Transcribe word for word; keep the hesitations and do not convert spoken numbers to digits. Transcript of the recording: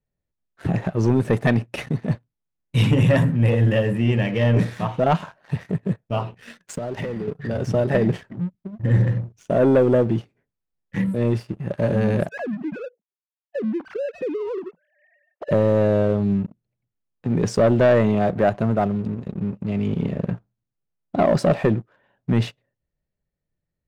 اظن تايتانيك. يا ابن اللذينة، جامد، صح. صح. صح. سؤال حلو، لا سؤال حلو. سؤال لولبي. ماشي. آه... آم... السؤال ده يعني بيعتمد على م- يعني اه هو سؤال حلو. ماشي.